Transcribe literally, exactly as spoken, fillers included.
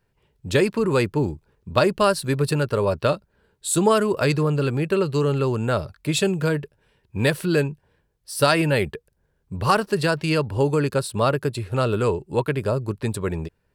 జైపూర్ వైపు బైపాస్ విభజన తరువాత, సుమారు ఐదు వందల మీటర్ల దూరంలో ఉన్న కిషన్గఢ్ నెఫ్లిన్ సాయనైట్ భారత జాతీయ భౌగోళిక స్మారక చిహ్నాలలో ఒకటిగా గుర్తించబడింది.